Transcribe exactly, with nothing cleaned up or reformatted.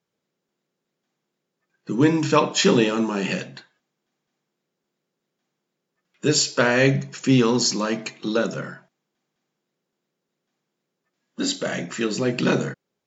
The wind felt chilly on my head. This bag feels like leather. This bag feels like leather.